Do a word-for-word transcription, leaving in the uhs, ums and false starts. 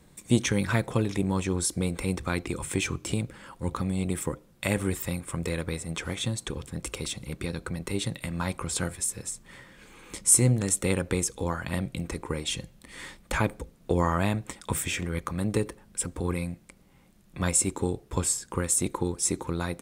featuring high-quality modules maintained by the official team or community for everything from database interactions to authentication, A P I documentation, and microservices. Seamless database O R M integration. Type O R M officially recommended, supporting MySQL, PostgreSQL, SQLite,